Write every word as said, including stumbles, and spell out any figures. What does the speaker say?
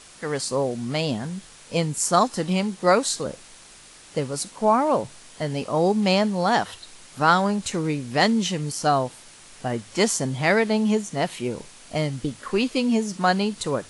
The old man insulted him grossly. There was a quarrel, and the old man left, vowing to revenge himself by disinheriting his nephew, and bequeathing his money to a